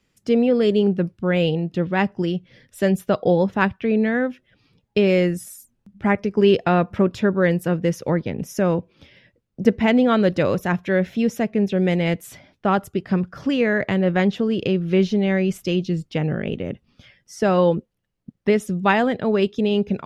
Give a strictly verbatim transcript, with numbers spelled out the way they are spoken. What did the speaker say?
stimulating the brain directly, since the olfactory nerve is practically a protuberance of this organ. So depending on the dose, after a few seconds or minutes, thoughts become clear and eventually a visionary stage is generated. So this violent awakening can